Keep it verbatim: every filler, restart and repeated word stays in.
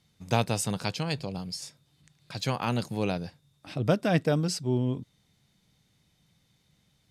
Datasini qachon ayta olamiz? Qachon aniq bo'ladi? Albatta aytamiz. Bu